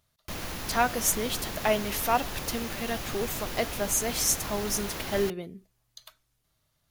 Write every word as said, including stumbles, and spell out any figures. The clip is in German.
Tageslicht hat eine Farbtemperatur von etwa sechstausend Kelvin.